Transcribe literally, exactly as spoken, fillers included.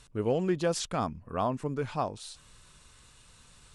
We've only just come round from the house.